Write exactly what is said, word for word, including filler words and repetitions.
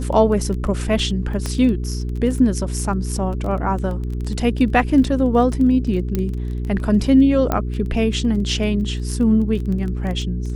always a profession, pursuits, business of some sort or other, to take you back into the world immediately, and continual occupation and change soon weaken impressions.